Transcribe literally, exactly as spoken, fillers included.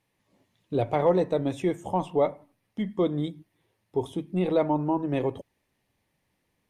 La parole est à Monsieur François Pupponi, pour soutenir l'amendement numéro trois.